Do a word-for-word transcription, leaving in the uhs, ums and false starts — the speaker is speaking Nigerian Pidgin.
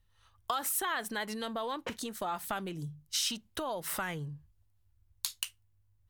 Osas na the number one pikin for our family. She tall fine.